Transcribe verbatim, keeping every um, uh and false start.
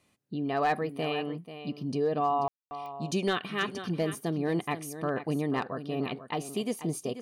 You know everything. You know everything. You can do it all. You do not have to convince them you're an expert when you're networking. I, I see this mistake